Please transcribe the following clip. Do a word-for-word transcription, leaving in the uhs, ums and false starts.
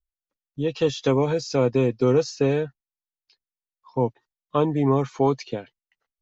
یک اشتباه ساده، درسته؟ خب، آن بیمار فوت کرد.